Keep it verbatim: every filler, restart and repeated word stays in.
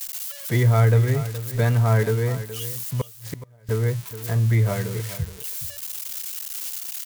P Hardaway, Ben Hardaway, Bugsy Hardaway, and B Hardaway.